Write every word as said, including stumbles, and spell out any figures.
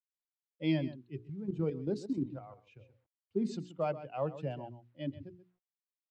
And if you enjoy listening to our show, please subscribe to our channel and hit